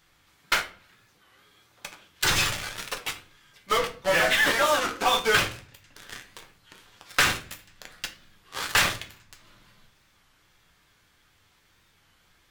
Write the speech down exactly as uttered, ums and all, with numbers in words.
Nope. Go back. Yeah. Don't do it.